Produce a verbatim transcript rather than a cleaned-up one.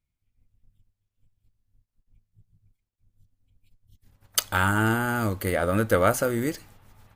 Ah, ok. ¿A dónde te vas a vivir?